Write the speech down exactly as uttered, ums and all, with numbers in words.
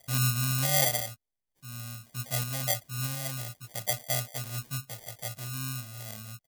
le luminaire qui, qui t'aide à tout le monde, si ça pas très, très agressif, pas très catholique, mais, mais